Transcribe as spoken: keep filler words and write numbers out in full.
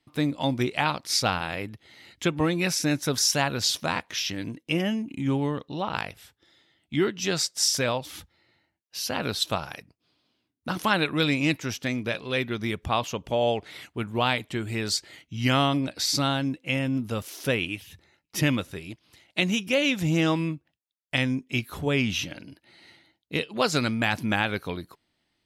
something on the outside to bring a sense of satisfaction in your life. You're just self-satisfied. I find it really interesting that later the Apostle Paul would write to his young son in the faith, Timothy, and he gave him an equation. It wasn't a mathematical equation.